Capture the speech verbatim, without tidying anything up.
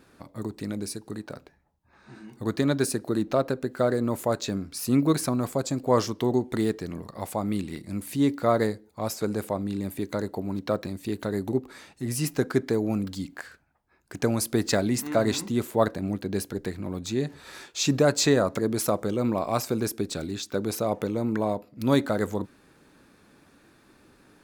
rutină de securitate. Rutină de securitate pe care ne-o facem singuri sau ne-o facem cu ajutorul prietenilor, a familiei. În fiecare astfel de familie, în fiecare comunitate, în fiecare grup, există câte un geek, câte un specialist mm-hmm. care știe foarte multe despre tehnologie și de aceea trebuie să apelăm la astfel de specialiști, trebuie să apelăm la noi care vorbim